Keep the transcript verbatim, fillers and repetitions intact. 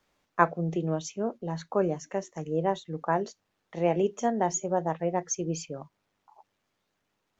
A continuació, les colles castelleres locals realitzen la seva darrera exhibició.